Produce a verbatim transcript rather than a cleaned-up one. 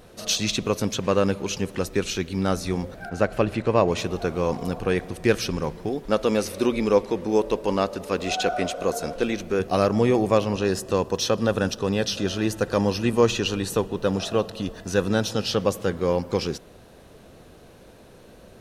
trzydzieści procent przebadanych uczniów klas pierwszych gimnazjum zakwalifikowało się do tego projektu w pierwszym roku, natomiast w drugim roku było to ponad dwadzieścia pięć procent. Te liczby alarmują, uważam, że jest to potrzebne, wręcz konieczne. Jeżeli jest taka możliwość, jeżeli są ku temu środki zewnętrzne, trzeba z tego korzystać.